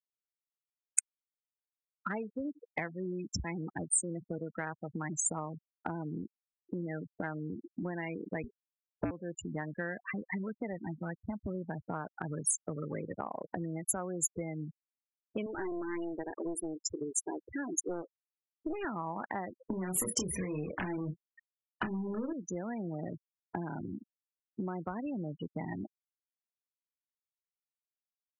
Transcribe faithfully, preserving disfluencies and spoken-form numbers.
I think every time I've seen a photograph of myself, um, you know, from when I like older to younger, I, I look at it and I go, I can't believe I thought I was overweight at all. I mean, it's always been in my mind that I always need to lose five pounds. Well, now at you know fifty-three, I'm I'm really dealing with um, my body image again.